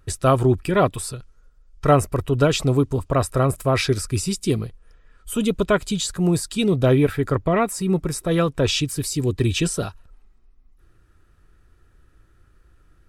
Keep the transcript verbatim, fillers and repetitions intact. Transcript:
места в рубке Ратуса. Транспорт удачно выплыл в пространство Аширской системы. Судя по тактическому эскину, до верфи корпорации ему предстояло тащиться всего три часа.